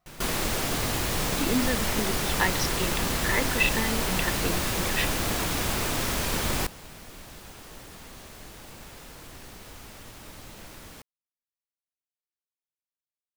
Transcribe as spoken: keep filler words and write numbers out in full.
Die Insel befindet sich weitestgehend auf Kalkgestein und hat wenig Niederschläge.